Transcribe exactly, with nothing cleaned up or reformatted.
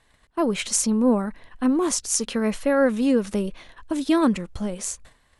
I wish to see more. I must secure a fairer view of the, of yonder place.